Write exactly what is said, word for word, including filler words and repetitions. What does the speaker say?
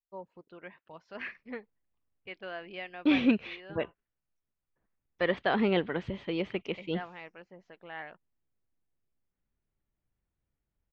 o futuro esposo, que todavía no ha aparecido. Bueno, pero estamos en el proceso, yo sé que sí. Estamos en el proceso, claro.